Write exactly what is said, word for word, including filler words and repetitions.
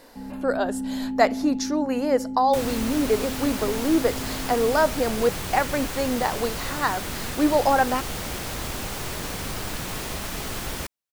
for us, that he truly is all we need. And if we believe it and love him with everything that we have, we will automatically